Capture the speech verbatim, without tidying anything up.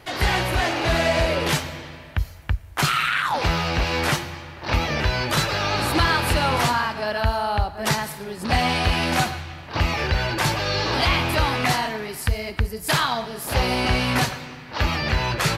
It's all the same.